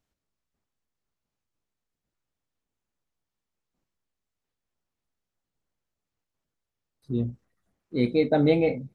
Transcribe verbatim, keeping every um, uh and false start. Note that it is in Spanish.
Sí. Y es que también, eh,